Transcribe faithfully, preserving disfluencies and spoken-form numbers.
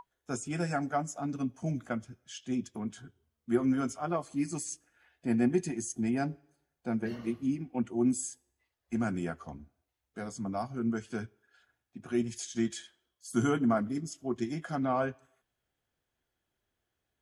dass jeder hier am ganz anderen Punkt steht. Und wenn wir uns alle auf Jesus, der in der Mitte ist, nähern, dann werden wir ihm und uns immer näher kommen. Wer das mal nachhören möchte, die Predigt steht zu hören in meinem Lebensbrot punkt de Kanal.